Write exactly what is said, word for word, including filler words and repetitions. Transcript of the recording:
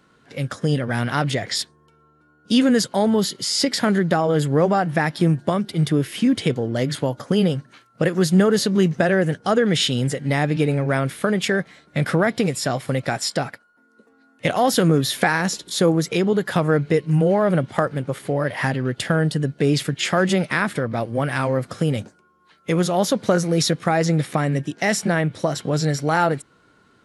and clean around objects. Even this almost six hundred dollar robot vacuum bumped into a few table legs while cleaning, but it was noticeably better than other machines at navigating around furniture and correcting itself when it got stuck. It also moves fast, so it was able to cover a bit more of an apartment before it had to return to the base for charging after about one hour of cleaning. It was also pleasantly surprising to find that the S nine Plus wasn't as loud